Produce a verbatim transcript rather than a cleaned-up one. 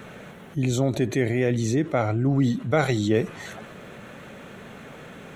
Ils ont été réalisés par Louis Barillet.